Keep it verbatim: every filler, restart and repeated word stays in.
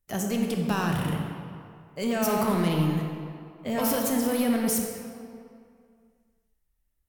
Alltså det är mycket barr ja. som kommer in. Ja. Och så, sen så vad gör man med